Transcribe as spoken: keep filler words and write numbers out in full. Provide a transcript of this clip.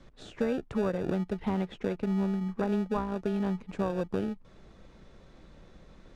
Straight toward it went the panic-stricken woman, running wildly and uncontrollably.